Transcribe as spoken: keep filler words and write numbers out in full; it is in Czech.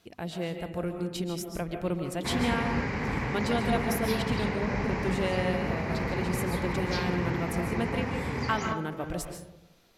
a že ta porodní činnost pravděpodobně začíná. Manžela teda poslali ještě domů, protože říkali, že jsem otevřená jenom na dva centimetry, ale na dva prsty.